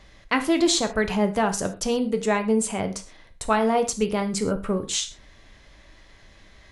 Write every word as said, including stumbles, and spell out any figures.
After the shepherd had thus obtained the dragon's head, twilight began to approach.